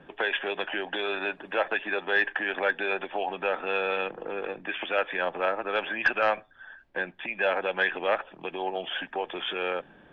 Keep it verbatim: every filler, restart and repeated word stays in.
Europees speelt, dan kun je ook de, de dag dat je dat weet, kun je gelijk de, de volgende dag uh, uh, dispensatie aanvragen. Dat hebben ze niet gedaan en tien dagen daarmee gewacht, waardoor onze supporters uh,